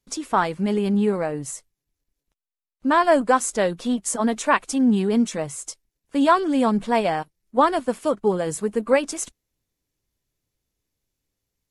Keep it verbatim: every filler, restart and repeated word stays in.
twenty-five million euros. Malo Gusto keeps on attracting new interest. The young Lyon player, one of the footballers with the greatest